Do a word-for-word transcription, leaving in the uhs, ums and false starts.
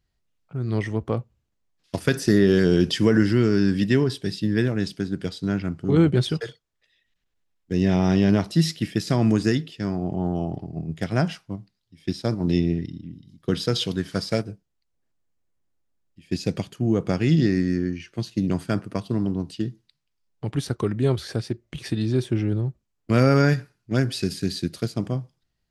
Euh, non, je vois pas. En fait, c'est, euh, tu vois le jeu euh, vidéo Space Invader, l'espèce de personnage un peu Oui, en oui, bien sûr. pixel. Ben, Il y a, un il y a un artiste qui fait ça en mosaïque, en, en- en carrelage, quoi. Il fait ça dans des, il colle ça sur des façades. Il fait ça partout à Paris et je pense qu'il en fait un peu partout dans le monde entier. En plus, ça colle bien parce que c'est assez pixelisé ce jeu, non? Ouais, ouais, ouais. Ouais, puis c'est c'est- c'est très sympa.